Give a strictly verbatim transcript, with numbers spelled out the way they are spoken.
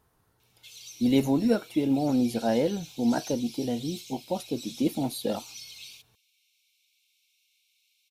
Il évolue actuellement en Israël, au Maccabi Tel Aviv, au poste de défenseur.